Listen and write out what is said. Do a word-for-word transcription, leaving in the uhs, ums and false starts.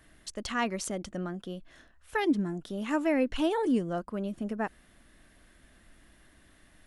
The tiger said to the monkey, "Friend monkey, how very pale you look when you think about